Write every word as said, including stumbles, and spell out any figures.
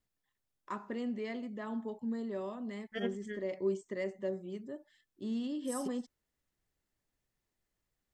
aprender a lidar um pouco melhor, né, com os Uhum. estre- o estresse da vida e Sim. realmente